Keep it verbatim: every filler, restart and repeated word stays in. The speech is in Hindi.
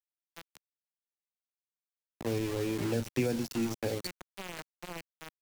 वही वही नकली वाली चीज़ है।